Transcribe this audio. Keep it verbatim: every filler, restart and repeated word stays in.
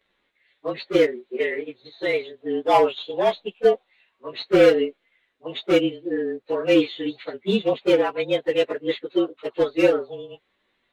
Vamos ter uh, dezesseis de aulas de ginástica, vamos ter, vamos ter uh, torneios infantis, vamos ter amanhã também a partir das catorze horas um,